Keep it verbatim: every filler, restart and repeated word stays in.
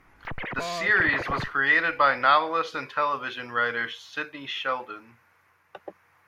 The uh, series was created by novelist and television writer Sidney Sheldon.